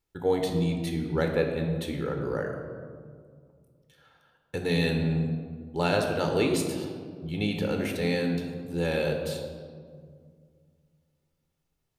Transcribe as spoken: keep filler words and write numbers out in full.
you're going to need to write that into your underwriter. And then last but not least, you need to understand that